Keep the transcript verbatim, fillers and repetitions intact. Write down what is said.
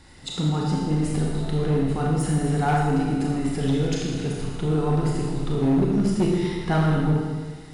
Uz pomoć ministra kulture i informisanja za razvoj digitalne istraživačke infrastrukture u oblasti kulture i umetnosti, tamo